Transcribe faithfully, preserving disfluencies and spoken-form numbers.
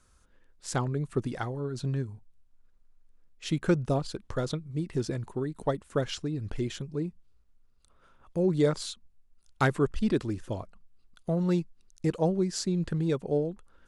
sounding for the hour as anew. She could thus at present meet his enquiry quite freshly and patiently. "Oh, yes, I've repeatedly thought, only it always seemed to me of old